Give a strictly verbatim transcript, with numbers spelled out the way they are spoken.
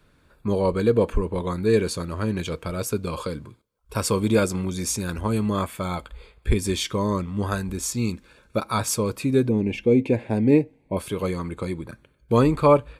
مقابله با پروپاگاندای رسانه‌های نجات پرست داخل بود. تصاویری از موزیسین‌های موفق، پزشکان، مهندسین و اساتید دانشگاهی که همه آفریقایی آمریکایی بودند. با این کار